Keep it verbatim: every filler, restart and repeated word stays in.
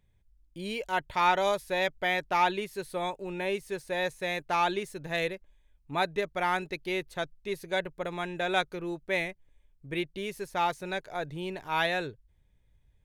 ई अठारह सए पैंतालीस सँ उन्नैस सए सैंतालीस धरि मध्य प्रांत के छत्तीसगढ़ प्रमण्डलक रूपेँ ब्रिटिश शासनक अधीन आयल।